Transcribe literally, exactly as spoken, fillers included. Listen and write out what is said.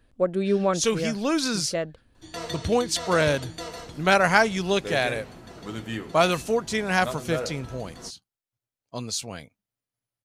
What do you want So here? he loses he said. the point spread, no matter how you look they at it, with a view. by either fourteen and a half Nothing or fifteen better. points on the swing.